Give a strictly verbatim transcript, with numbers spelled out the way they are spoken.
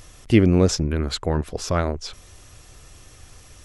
Stephen listened in a scornful silence.